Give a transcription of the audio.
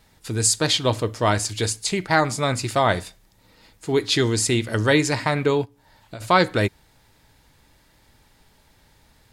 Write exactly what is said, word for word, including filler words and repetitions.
for the special offer price of just two pounds ninety-five, for which you'll receive a razor handle, a five blade